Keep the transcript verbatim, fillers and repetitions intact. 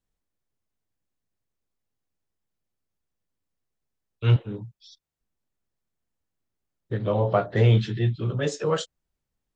Uhum. Pegar uma patente ali e tudo, mas eu acho.